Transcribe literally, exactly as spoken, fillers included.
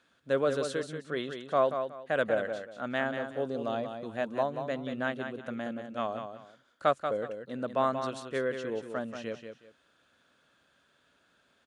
There was a certain priest called Herebert, a man of holy life who had long been united with the man of God, Cuthbert, in the bonds of spiritual friendship.